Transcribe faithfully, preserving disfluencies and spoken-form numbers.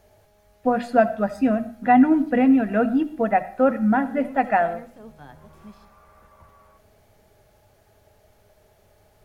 Por su actuación ganó un premio Logie por actor más destacado.